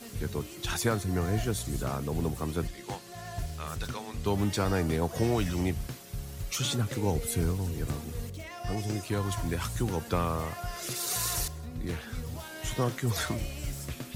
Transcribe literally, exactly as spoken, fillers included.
이렇게 또 자세한 설명을 해주셨습니다. 너무너무 감사드리고 아, 안타까운 또 문자 하나 있네요. 공오일육 님 출신 학교가 없어요. 라고 방송에 기여하고 싶은데 학교가 없다. 예, 초등학교는